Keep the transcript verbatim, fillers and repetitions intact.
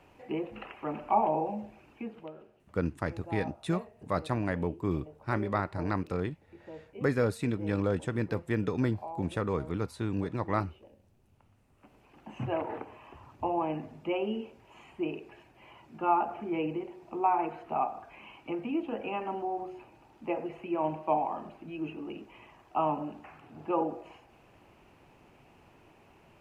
cần phải thực hiện trước và trong ngày bầu cử hai mươi ba tháng năm tới. Bây giờ xin được nhường lời cho biên tập viên Đỗ Minh cùng trao đổi với luật sư Nguyễn Ngọc Lan. So, on day six, God created livestock, and these are animals that we see on farms usually, um, goats,